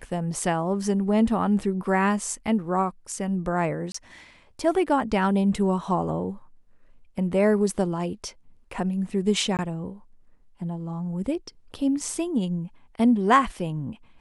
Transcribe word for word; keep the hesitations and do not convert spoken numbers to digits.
themselves and went on through grass and rocks and briars, till they got down into a hollow, and there was the light coming through the shadow, and along with it came singing and laughing